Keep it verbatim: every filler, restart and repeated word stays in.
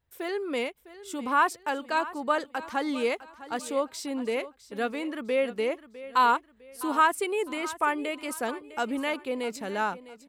फिल्ममे सुभाष अलका कुबल अथल्ये, अशोक शिन्दे, रवीन्द्र बेरदे आ सुहासिनी देशपांडे के सङ्ग अभिनय कयने छलाह।